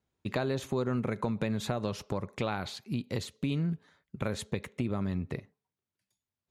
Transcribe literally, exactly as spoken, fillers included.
musicales fueron recompensados por Clash y Spin respectivamente.